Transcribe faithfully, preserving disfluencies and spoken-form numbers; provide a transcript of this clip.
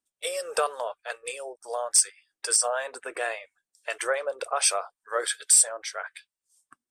Ian Dunlop and Neil Glancy designed the game, and Raymond Usher wrote its soundtrack.